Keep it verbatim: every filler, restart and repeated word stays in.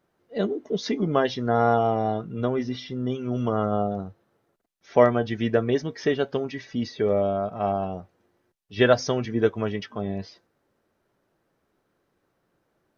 Eu não consigo imaginar não existir nenhuma forma de vida, mesmo que seja tão difícil a, a geração de vida como a gente conhece.